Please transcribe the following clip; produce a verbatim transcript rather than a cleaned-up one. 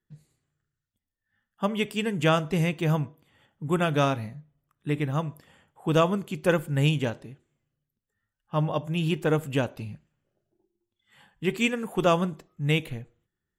ہم یقیناً جانتے ہیں کہ ہم گناہ گار ہیں، لیکن ہم خداوند کی طرف نہیں جاتے، ہم اپنی ہی طرف جاتے ہیں۔ یقیناً خداوند نیک ہے،